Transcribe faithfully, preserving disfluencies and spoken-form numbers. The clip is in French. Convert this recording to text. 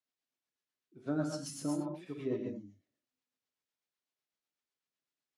vingt six cents Furiani